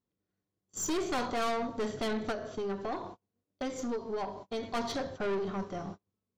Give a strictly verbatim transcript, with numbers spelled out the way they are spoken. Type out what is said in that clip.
Swissotel The Stamford Singapore, Eastwood Walk and Orchard Parade Hotel.